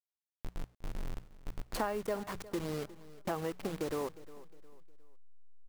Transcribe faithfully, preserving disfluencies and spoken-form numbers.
좌의정 박근희 병을 핑계로